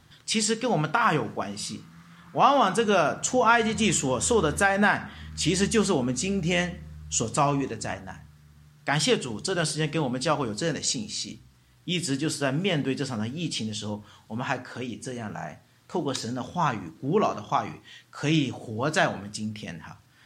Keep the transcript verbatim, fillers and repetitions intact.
其实跟我们大有关系。往往这个出埃及记所受的灾难，其实就是我们今天所遭遇的灾难。感谢主，这段时间跟我们教会有这样的信息，一直就是在面对这场的疫情的时候，我们还可以这样来透过神的话语，古老的话语，可以活在我们今天哈。